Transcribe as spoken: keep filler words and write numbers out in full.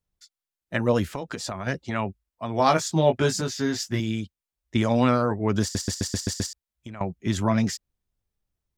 and really focus on it. You know, a lot of small businesses, the, the owner or this, you know, is running